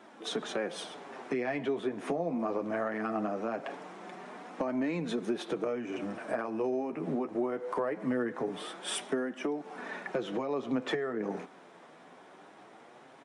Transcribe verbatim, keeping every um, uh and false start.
success. The angels inform Mother Mariana that by means of this devotion, our Lord would work great miracles, spiritual as well as material,